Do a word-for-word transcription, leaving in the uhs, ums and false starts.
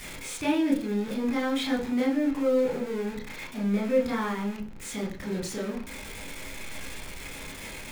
Stay with me, and thou shalt never grow old and never die, said Calypso.